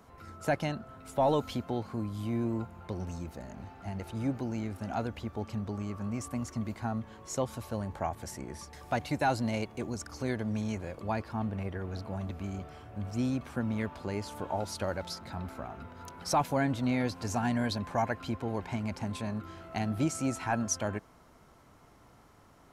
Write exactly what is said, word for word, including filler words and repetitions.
Second, follow people who you believe in. And if you believe, then other people can believe, and these things can become self-fulfilling prophecies. By two thousand eight, it was clear to me that Y Combinator was going to be the premier place for all startups to come from. Software engineers, designers, and product people were paying attention, and V Cs hadn't started